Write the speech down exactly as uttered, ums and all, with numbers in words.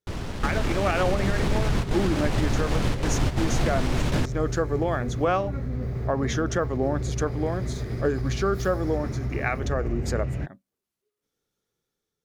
I don't, you know what I don't want to hear anymore? Ooh, he might be a Trevor, this, this guy, there's no Trevor Lawrence. Well, are we sure Trevor Lawrence is Trevor Lawrence? Are we sure Trevor Lawrence is the avatar that we've set up for him?